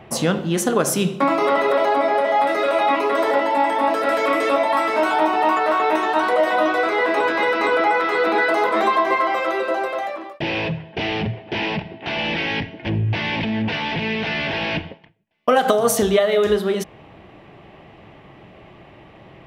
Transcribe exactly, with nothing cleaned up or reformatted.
Y es algo así. Hola a todos, el día de hoy les voy a